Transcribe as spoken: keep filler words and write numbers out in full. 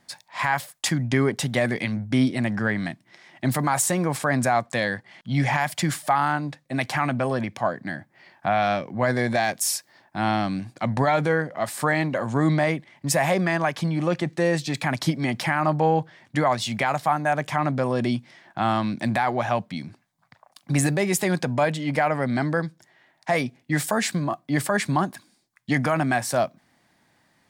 have to do it together and be in agreement. And for my single friends out there, you have to find an accountability partner, uh, whether that's um, a brother, a friend, a roommate, and say, hey man, like, can you look at this? Just kind of keep me accountable. Do all this. You got to find that accountability, um, and that will help you. Because the biggest thing with the budget, you got to remember, hey, your first mo- your first month, you're gonna mess up.